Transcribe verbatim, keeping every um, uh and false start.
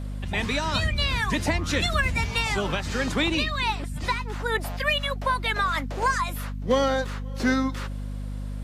And beyond. New, new. Detention. Newer than new. Sylvester and Tweety. Newest. That includes three new Pokemon, plus... One, two...